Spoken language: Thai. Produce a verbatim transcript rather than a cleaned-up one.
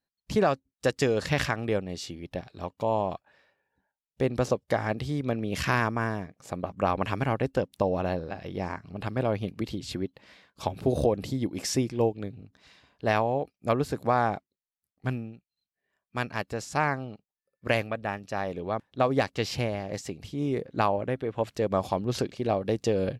ที่เราจะเจอแค่ครั้งเดียวในชีวิตอะแล้วก็เป็นประสบการณ์ที่มันมีค่ามากสำหรับเรามันทำให้เราได้เติบโตอะไรหลายอย่างมันทำให้เราเห็นวิถีชีวิตของผู้คนที่อยู่อีกซีกโลกนึงแล้วเรารู้สึกว่ามันมันอาจจะสร้างแรงบันดาลใจหรือว่าเราอยากจะแชร์สิ่งที่เราได้ไปพบเจอมาความรู้สึกที่เราได้เจอ